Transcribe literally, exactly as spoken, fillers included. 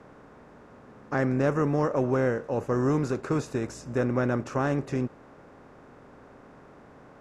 I'm never more aware of a room's acoustics than when I'm trying to